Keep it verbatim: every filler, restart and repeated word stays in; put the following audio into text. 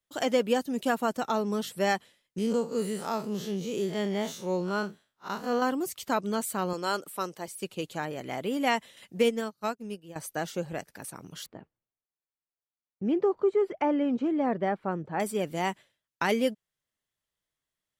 Ədəbiyyat mükafatı almış və min doqquz yüz altmışıncı ildə nəşr olunan Atalarımız kitabına salınan fantastik hekayələri ilə beynəlxalq miqyasda şöhrət qazanmışdı. min doqquz yüz əllinci illərdə fantaziya və